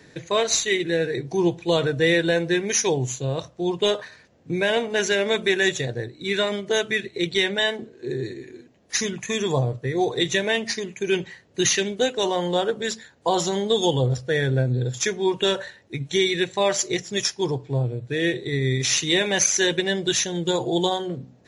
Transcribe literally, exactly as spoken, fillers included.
fars şeyləri, qrupları dəyərləndirmiş olsaq, burada mənim nəzərimə belə gəlir. İranda bir egemen e, kültür vardı. O egemen kültürün dışında qalanları biz azınlıq olaraq dəyərləndiririk ki, burada qeyri-fars etnik qruplarıdır. E, Şiə məzhəbinin dışında olan